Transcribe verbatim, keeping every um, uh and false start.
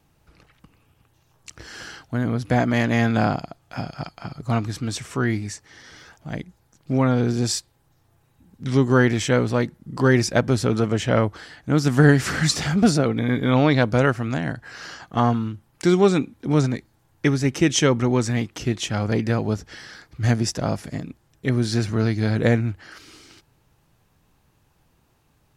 when it was Batman and uh, uh, uh, going up against Mister Freeze. Like, one of the just the greatest shows, like greatest episodes of a show. And it was the very first episode, and it, it only got better from there. Um, because it wasn't, it wasn't, a, it was a kid show, but it wasn't a kid show. They dealt with some heavy stuff, and it was just really good. And